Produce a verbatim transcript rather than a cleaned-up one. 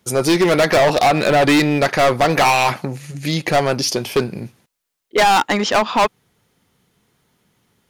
Also natürlich geben wir Danke auch an Nadine Nakawanga. Wie kann man dich denn finden? Ja, eigentlich auch hauptsächlich